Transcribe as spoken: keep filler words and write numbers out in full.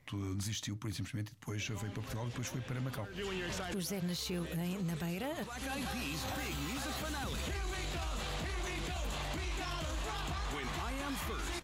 desistiu, por simplesmente, e depois veio para Portugal e depois foi para Macau. O José nasceu em, na Beira. Black Eyed Peas big music finale. Here we go, here we go, we gotta rock. When I Am First.